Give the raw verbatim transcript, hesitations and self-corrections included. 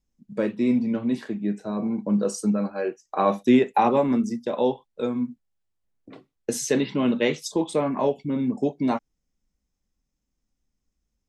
bei denen, die noch nicht regiert haben. Und das sind dann halt AfD. Aber man sieht ja auch, ähm, es ist ja nicht nur ein Rechtsruck, sondern auch ein Ruck nach